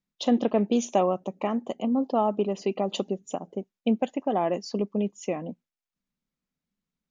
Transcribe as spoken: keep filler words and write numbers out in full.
Centrocampista o attaccante, è molto abile sui calciopiazzati, in particolare sulle punizioni.